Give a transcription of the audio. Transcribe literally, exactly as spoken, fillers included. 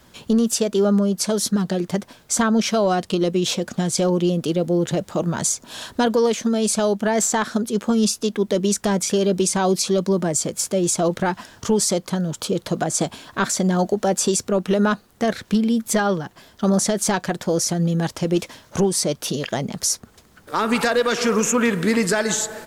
ინიციატივა მოიცავს მაგალითად სამუშაო ადგილების შექმნაზე ორიენტირებულ რეფორმას. მარგველაშვილმა ისაუბრა სახელმწიფო ინსტიტუტების გაძლიერების აუცილებლობაზეც და ისაუბრა რუსეთთან ურთიერთობაზე. ახსენა ოკუპაციის პრობლემა და რბილი ძალა, რომელსაც საქართველოსთან მიმართებით რუსეთი იყენებს. ამ ვითარებაში რუსული რბილი ძალის